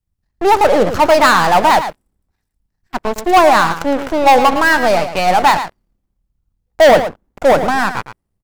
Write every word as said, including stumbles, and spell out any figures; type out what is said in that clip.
เรียกคนอื่นเข้าไปด่าแล้วแบบหาตัวช่วยอ่ะคือคืองงมากๆเลยอ่ะแกแล้วแบบโกรธโกรธมากอ่ะ